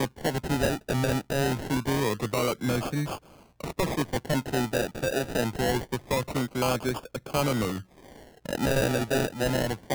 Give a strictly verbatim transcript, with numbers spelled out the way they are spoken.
with poverty and then A C D or developed nations, especially for countries that its enjoys the fourteenth largest economy. And then, then, then